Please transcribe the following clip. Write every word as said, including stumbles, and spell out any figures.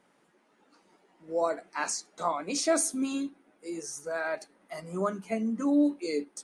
What astonishes me is that anyone can do it.